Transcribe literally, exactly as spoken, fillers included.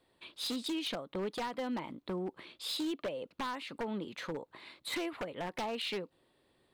袭击首都加德满都西北八十公里处，摧毁了该市